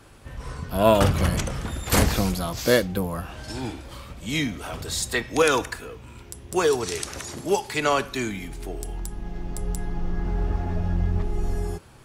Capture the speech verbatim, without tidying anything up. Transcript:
Oh, okay. That comes out that door. Ooh, you have to step. Welcome. Well then, what can I do you for?